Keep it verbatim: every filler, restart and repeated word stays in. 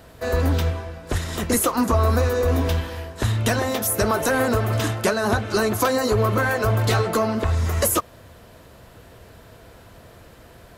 It's something for me. Girl, your hips, them a turn up. Girl, hot like fire, you a burn up. Girl, come.